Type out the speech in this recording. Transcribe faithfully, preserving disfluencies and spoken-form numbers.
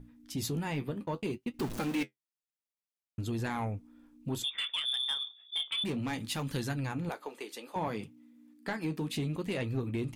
chỉ số này vẫn có thể tiếp tục tăng điểm dồi dào. Một số điểm mạnh trong thời gian ngắn là không thể tránh khỏi. Các yếu tố chính có thể ảnh hưởng đến